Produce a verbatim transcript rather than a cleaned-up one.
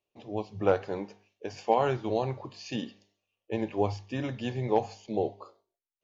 It was blackened as far as one could see, and it was still giving off smoke.